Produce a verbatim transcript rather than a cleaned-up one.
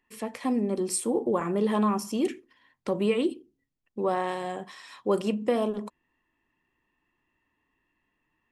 فاكهة من السوق واعملها انا عصير طبيعي، و... واجيب